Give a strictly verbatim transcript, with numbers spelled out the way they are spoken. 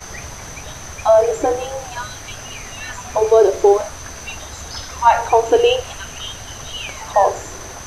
uh, listening ear being used over the phone. We also provide counselling in the field of course.